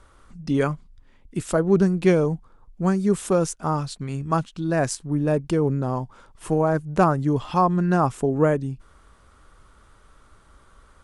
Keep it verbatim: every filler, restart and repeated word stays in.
Dear, if I wouldn't go when you first asked me, much less will I go now, for I have done you harm enough already.